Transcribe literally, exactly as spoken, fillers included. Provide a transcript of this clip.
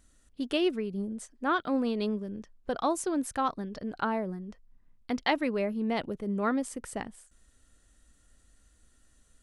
He gave readings, not only in England, but also in Scotland and Ireland, and everywhere he met with enormous success.